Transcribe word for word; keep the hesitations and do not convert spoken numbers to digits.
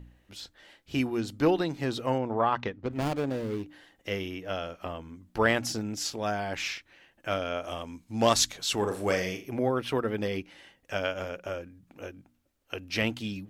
he was building his own rocket, but not in a a uh, um, Branson slash uh, um, Musk sort of way, more sort of in a, uh, a, a, a janky